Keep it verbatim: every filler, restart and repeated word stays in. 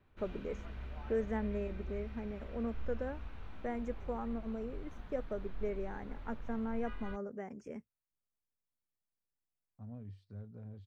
yapabilir, gözlemleyebilir. Hani o noktada bence puanlamayı üst yapabilir yani. Akranlar yapmamalı bence. Ama üstler de her